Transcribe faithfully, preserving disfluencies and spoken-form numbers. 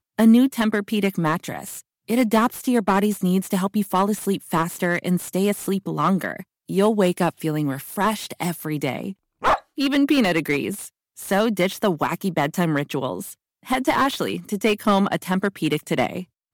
A new Tempur-Pedic mattress. It adapts to your body's needs to help you fall asleep faster and stay asleep longer. You'll wake up feeling refreshed every day. Even Peanut agrees. So ditch the wacky bedtime rituals. Head to Ashley to take home a Tempur-Pedic today.